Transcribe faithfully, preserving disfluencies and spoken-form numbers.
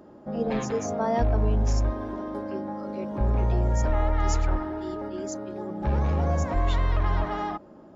Experiences via comments. You can get more details about this from the place below in the description.